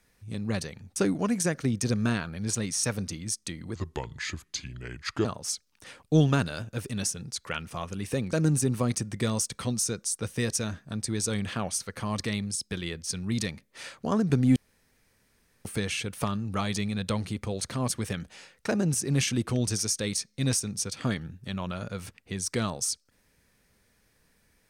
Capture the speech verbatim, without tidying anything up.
in Reading. So what exactly did a man in his late seventies do with a bunch of teenage girls? All manner of innocent, grandfatherly things. Clemens invited the girls to concerts, the theatre, and to his own house for card games, billiards, and reading. While in Bermuda, Fish had fun riding in a donkey-pulled cart with him. Clemens initially called his estate Innocence at Home in honour of his girls.